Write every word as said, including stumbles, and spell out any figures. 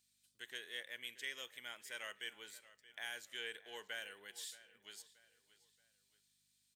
Because, I mean, J-Lo came out and said our bid was as good or better, which was